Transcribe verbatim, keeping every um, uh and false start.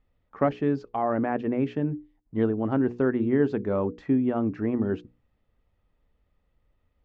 crushes our imagination. Nearly one hundred thirty years ago, two young dreamers